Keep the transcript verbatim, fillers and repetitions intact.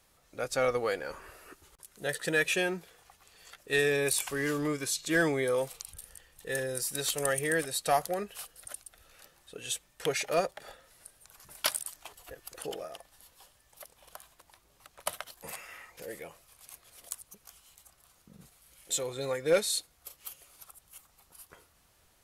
That's out of the way now. Next connection is for you to remove the steering wheel is this one right here, this top one. So just push up and pull out. There you go. So it's in like this.